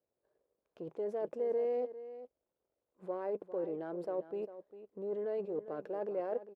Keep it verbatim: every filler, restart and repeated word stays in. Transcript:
कितें जातलें रे? वायट परिणाम जावपी निर्णय घेवपाक लागल्यार